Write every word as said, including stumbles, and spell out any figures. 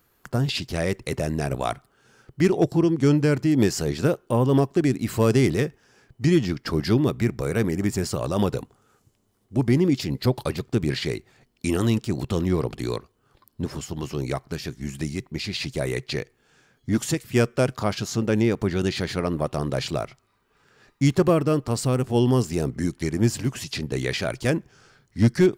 şikayet edenler var. Bir okurum gönderdiği mesajda ağlamaklı bir ifadeyle biricik çocuğuma bir bayram elbisesi alamadım. Bu benim için çok acıklı bir şey. İnanın ki utanıyorum diyor. Nüfusumuzun yaklaşık yüzde yetmişi şikayetçi. Yüksek fiyatlar karşısında ne yapacağını şaşıran vatandaşlar. İtibardan tasarruf olmaz diyen büyüklerimiz lüks içinde yaşarken yükü